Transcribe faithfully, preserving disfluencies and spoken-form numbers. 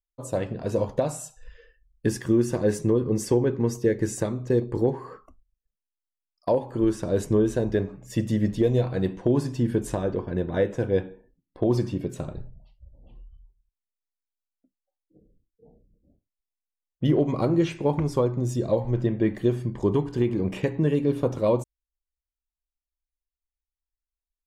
Zeichen. Also auch das ist größer als null und somit muss der gesamte Bruch auch größer als null sein, denn sie dividieren ja eine positive Zahl durch eine weitere positive Zahl. Wie oben angesprochen, sollten Sie auch mit den Begriffen Produktregel und Kettenregel vertraut sein.